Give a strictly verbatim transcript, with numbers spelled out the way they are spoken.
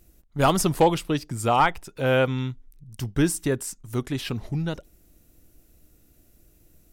Wir haben es im Vorgespräch gesagt, ähm, du bist jetzt wirklich schon hundert